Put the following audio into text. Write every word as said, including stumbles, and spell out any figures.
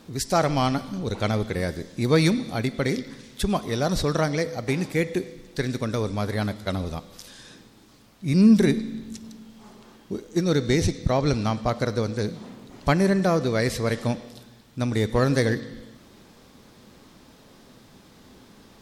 விஸ்தாரமான ஒரு கனவு கிடையாது. இவையும் அடிப்படையில் சும்மா எல்லாரும் சொல்கிறாங்களே அப்படின்னு கேட்டு தெரிந்து கொண்ட ஒரு மாதிரியான கனவு தான். இன்று இன்னொரு பேசிக் ப்ராப்ளம் நாம் பார்க்குறது வந்து, பன்னிரெண்டாவது வயசு வரைக்கும் நம்முடைய குழந்தைகள்